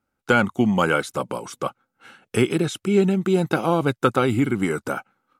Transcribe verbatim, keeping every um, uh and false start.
tämän kummajaistapausta. Ei edes pienen pientä aavetta tai hirviötä.